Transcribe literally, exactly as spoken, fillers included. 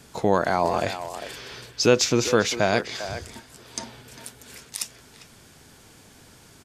Core Ally. So that's for the first pack.